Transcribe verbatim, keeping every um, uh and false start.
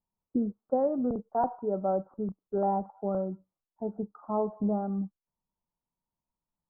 He's terribly touchy about his black words, as he calls them.